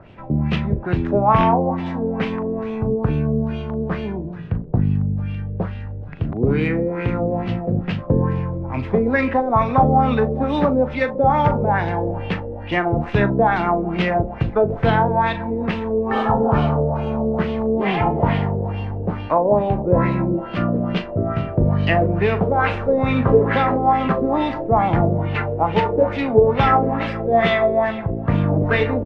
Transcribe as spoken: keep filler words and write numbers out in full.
I'm feeling kinda lonely too, and if you don't mind, can I sit down here beside you? Oh, baby. And if I seem to come on too strong, I hope that you will understand. Say this